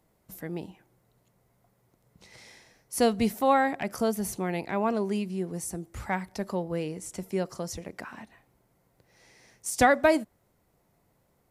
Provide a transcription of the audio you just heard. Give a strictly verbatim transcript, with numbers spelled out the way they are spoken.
for me. So before I close this morning, I want to leave you with some practical ways to feel closer to God. Start by